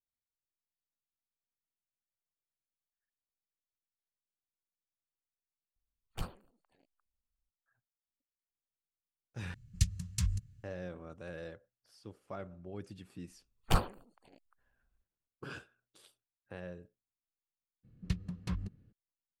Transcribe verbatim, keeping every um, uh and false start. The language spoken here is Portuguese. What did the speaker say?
É, mano, é. Surfar é muito difícil. É,